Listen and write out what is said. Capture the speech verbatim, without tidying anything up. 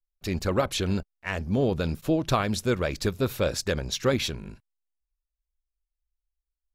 interruption and more than four times the rate of the first demonstration.